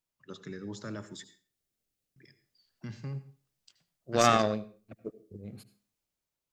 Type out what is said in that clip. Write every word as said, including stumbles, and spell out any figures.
los que les gusta la fusión. Bien. Uh-huh. Wow.